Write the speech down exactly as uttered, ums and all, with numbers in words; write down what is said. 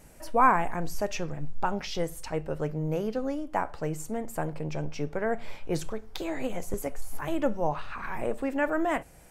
That's why I'm such a rambunctious type of, like, natally, that placement, Sun conjunct Jupiter, is gregarious, is excitable. Hi, if we've never met.